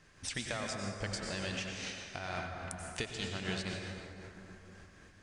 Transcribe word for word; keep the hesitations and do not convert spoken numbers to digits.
three thousand pixel image, um, fifteen hundred is going to